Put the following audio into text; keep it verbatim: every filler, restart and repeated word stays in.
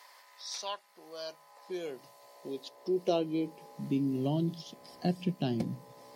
Shots were paired with two targets being launched at a time.